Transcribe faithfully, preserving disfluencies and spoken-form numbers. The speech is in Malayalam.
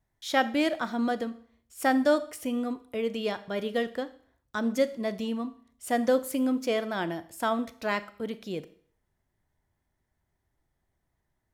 ഷബ്ബീർ അഹമ്മദും സന്തോഖ് സിങ്ങും എഴുതിയ വരികൾക്ക് അംജദ് നദീമും സന്തോഖ് സിങ്ങും ചേർന്നാണ് സൗണ്ട് ട്രാക്ക് ഒരുക്കിയത്.